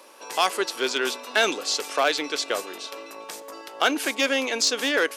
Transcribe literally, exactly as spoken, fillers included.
offer its visitors endless surprising discoveries. Unforgiving and severe at